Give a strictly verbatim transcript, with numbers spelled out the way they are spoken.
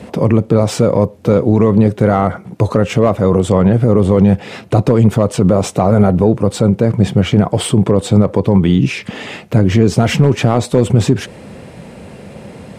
Odlepila se od úrovně, která pokračovala v eurozóně. V eurozóně tato inflace byla stále na dvou procentech, my jsme šli na osm procent a potom výš, takže značnou část toho jsme si